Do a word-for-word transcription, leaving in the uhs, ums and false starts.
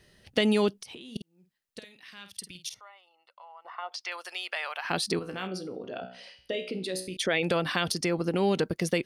then your team don't have to be trained on how to deal with an eBay order, how to deal with an Amazon order. They can just be trained on how to deal with an order because they